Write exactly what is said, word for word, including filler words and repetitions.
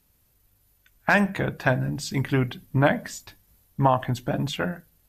Anchor tenants include Next, Marks and Spencer,